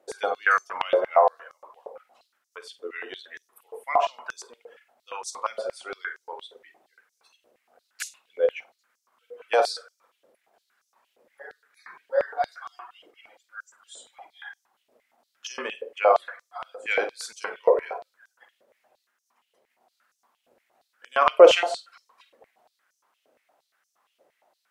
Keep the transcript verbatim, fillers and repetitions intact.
then we are optimizing our you know, work. Basically, we're using it for functional testing, though sometimes it's really close to being in nature. Yes? Where would I find the image merge for swing at? Jimmy, yeah. Uh, yeah, it's in Jimmy Core, yeah. Any other questions?